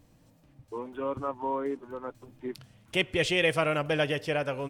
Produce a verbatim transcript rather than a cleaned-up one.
Buongiorno a voi, buongiorno a tutti. Che piacere fare una bella chiacchierata con